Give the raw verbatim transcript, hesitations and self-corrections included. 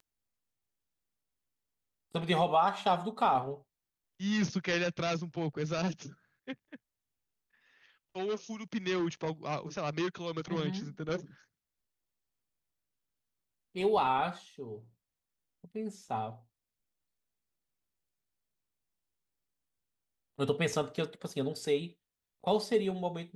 Você podia roubar a chave do carro. Isso, que aí ele atrasa um pouco, exato. Ou eu furo o pneu, tipo, sei lá, meio quilômetro antes, Uhum. entendeu? Eu acho. Vou pensar. Eu tô pensando que eu, tipo assim, eu não sei qual seria um momento